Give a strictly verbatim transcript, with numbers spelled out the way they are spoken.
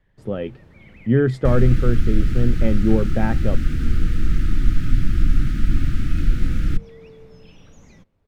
It's like you're starting first baseman and your backup